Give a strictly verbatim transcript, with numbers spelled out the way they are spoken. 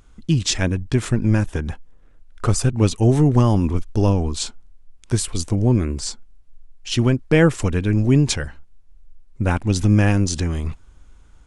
Each had a different method. Cosette was overwhelmed with blows. This was the woman's. She went barefooted in winter. That was the man's doing.